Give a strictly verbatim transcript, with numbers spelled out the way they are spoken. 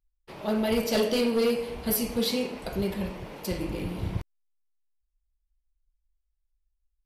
और हमारे चलते हुए हंसी खुशी अपने घर चली गई है।